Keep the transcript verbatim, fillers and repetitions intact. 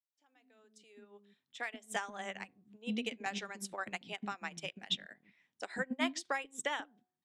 Time I go to try to sell it, I need to get measurements for it, and I can't find my tape measure. So her next right step